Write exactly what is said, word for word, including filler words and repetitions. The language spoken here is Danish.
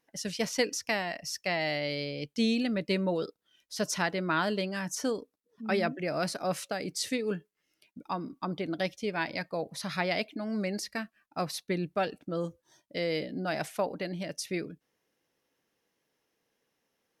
Altså hvis jeg selv skal, skal dele med det mod, så tager det meget længere tid, mm. og jeg bliver også oftere i tvivl, om, om det er den rigtige vej, jeg går. Så har jeg ikke nogen mennesker at spille bold med, øh, når jeg får den her tvivl.